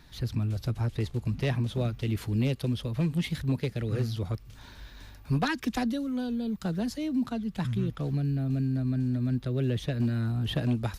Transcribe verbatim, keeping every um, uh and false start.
شو اسمه صفحات فيسبوك نتاعهم سواء تليفوناتهم سواء فهمت مش يخدموا كيك روح هز وحط من بعد كي تعداو القضاء سيب مقاضي تحقيق او من من من من تولى شان شان البحث